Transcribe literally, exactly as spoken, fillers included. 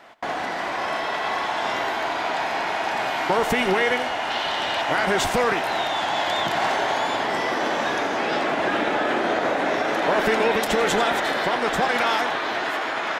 Murphy waiting at his thirty. Murphy moving to his left from the twenty-nine.